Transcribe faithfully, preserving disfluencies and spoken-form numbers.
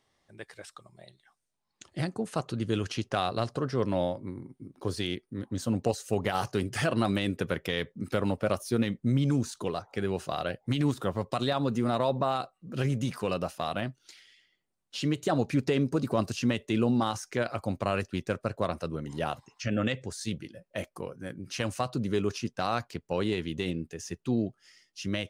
e crescono meglio. È anche un fatto di velocità. L'altro giorno, così, mi sono un po' sfogato internamente perché per un'operazione minuscola che devo fare, minuscola, parliamo di una roba ridicola da fare, ci mettiamo più tempo di quanto ci mette Elon Musk a comprare Twitter per quarantadue miliardi. Cioè non è possibile. Ecco, c'è un fatto di velocità che poi è evidente. Se tu ci metti